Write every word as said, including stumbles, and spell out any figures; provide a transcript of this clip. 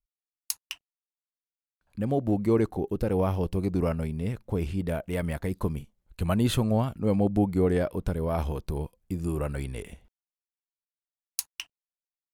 Nĩ mũmbunge ũrĩkũ ũtarĩ wahotwo gĩthurano-inĩ kwa ihinda rĩa mĩaka ikũmi? Kimani Ichung'wa nĩwe mũmbunge ũrĩa ũtarĩ wahotwo ithurano-inĩ.